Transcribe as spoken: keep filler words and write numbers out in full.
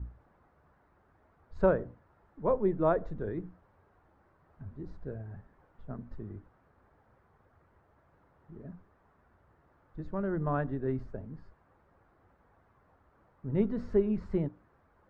So, what we'd like to do, I'll just uh, jump to here. Just want to remind you these things. We need to see sin